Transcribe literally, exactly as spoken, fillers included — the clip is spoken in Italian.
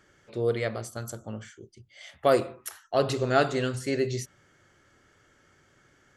Autori abbastanza conosciuti. Poi oggi come oggi non si regis